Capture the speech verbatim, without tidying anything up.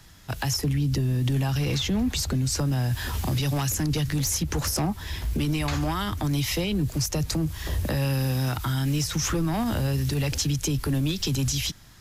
à celui de, de la région, puisque nous sommes à, environ à cinq virgule six pour cent. Mais néanmoins, en effet, nous constatons euh, un essoufflement euh, de l'activité économique et des difficultés